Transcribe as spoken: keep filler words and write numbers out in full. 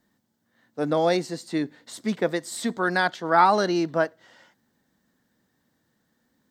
The noise is to speak of its supernaturality, but